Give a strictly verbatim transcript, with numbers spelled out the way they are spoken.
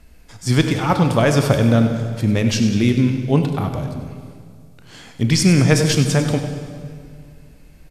Sie wird die Art und Weise verändern, wie Menschen leben und arbeiten. In diesem hessischen Zentrum